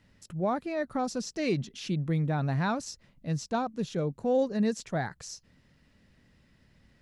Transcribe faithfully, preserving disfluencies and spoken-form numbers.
Walking across a stage, she'd bring down the house and stop the show cold in its tracks.